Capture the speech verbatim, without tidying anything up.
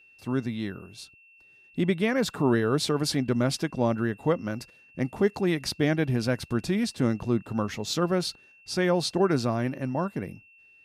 through the years. He began his career servicing domestic laundry equipment and quickly expanded his expertise to include commercial service, sales, store design, and marketing.